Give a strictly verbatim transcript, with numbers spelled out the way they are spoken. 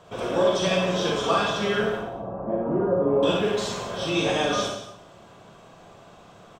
At the World Championships last year and here at the Olympics, she has